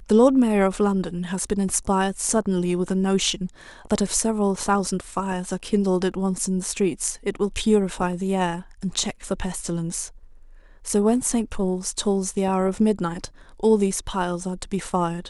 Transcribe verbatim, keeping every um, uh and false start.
The Lord Mayor of London has been inspired suddenly with the notion that if several thousand fires are kindled at once in the streets, it will purify the air and check the pestilence. So when Saint Paul's tolls the hour of midnight, all these piles are to be fired.